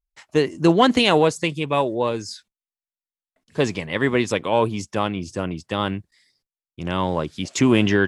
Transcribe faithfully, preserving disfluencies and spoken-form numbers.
The the one thing I was thinking about was, because again, everybody's like, oh, he's done, he's done, he's done. You know, like he's too injured.